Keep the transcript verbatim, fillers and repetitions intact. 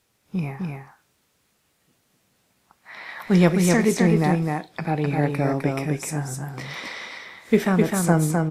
Yeah. Yeah. Well, yeah, we, well, yeah, started, we started doing, that doing that about a year, about ago, ago because, because um, we found we that found some, some